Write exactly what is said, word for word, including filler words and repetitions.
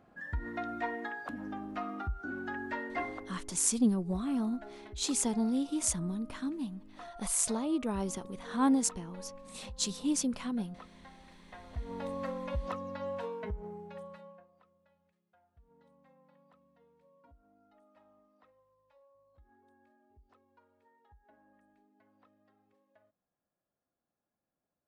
After sitting a while, she suddenly hears someone coming. A sleigh drives up with harness bells. She hears him coming.